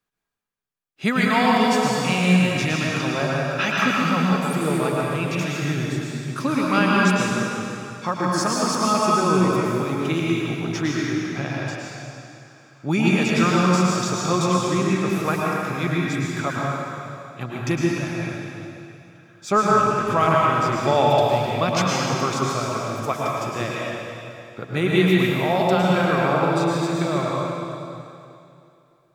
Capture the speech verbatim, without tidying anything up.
Hearing all this from Anne and Jim and Colette, I couldn't help but feel like the Main Street News, including my newspaper, harbored some responsibility for the way gay people were treated in the past. We as journalists are supposed to really reflect the communities we cover, and we did that. Certainly, the Chronicle has evolved to being much more diversified and reflective today. But maybe if we'd all done better all those years ago,